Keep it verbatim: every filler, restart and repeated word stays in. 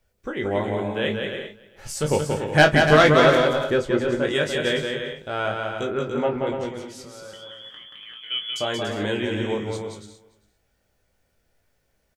Pretty long day. So, so happy Pride Month. Yes, was that yesterday? Uh, the, the, the month when Jesus signed the humanity of the